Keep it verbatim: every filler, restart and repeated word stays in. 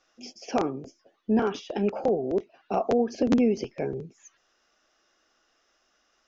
These songs, Nash and Cord, are also musicians.